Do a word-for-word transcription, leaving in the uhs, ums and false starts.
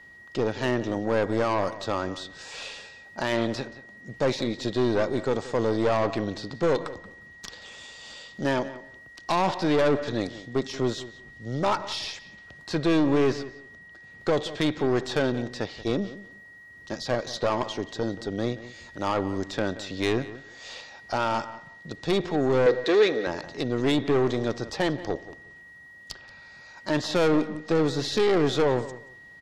get a handle on where we are at times. And basically to do that, we've got to follow the argument of the book. Now, after the opening, which was much to do with God's people returning to him, that's how it starts, return to me, and I will return to you. Uh, the people were doing that in the rebuilding of the temple. And so there was a series of